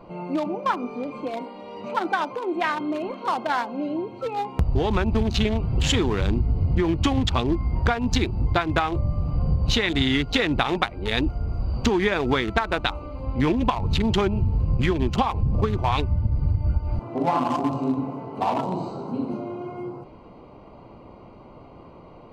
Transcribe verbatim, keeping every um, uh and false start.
勇往直前，创造更加美好的明天。国门冬青税务人用忠诚、干净担当，献礼建党百年，祝愿伟大的党永葆青春，永创辉煌。不忘初心，牢记使命。